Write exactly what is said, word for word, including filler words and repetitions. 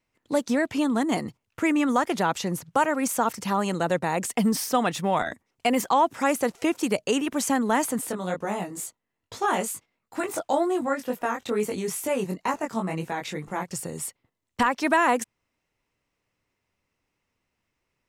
Like European linen, premium luggage options, buttery soft Italian leather bags, and so much more. And is all priced at fifty to eighty percent less than similar brands. Plus, Quince only works with factories that use safe and ethical manufacturing practices. Pack your bags